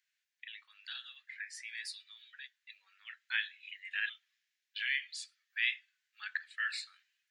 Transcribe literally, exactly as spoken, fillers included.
El condado recibe su nombre en honor al general James B. McPherson.